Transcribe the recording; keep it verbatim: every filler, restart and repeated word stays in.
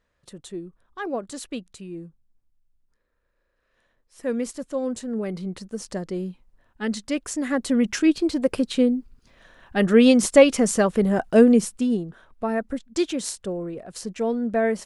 Tutu, I want to speak to you." So Mister Thornton went into the study, and Dixon had to retreat into the kitchen and reinstate herself in her own esteem by a prodigious story of Sir John Beresford's